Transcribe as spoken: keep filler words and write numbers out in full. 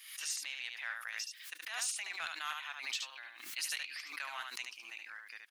this may be a paraphrase, the best thing about not having children is that you can go on thinking that you're a good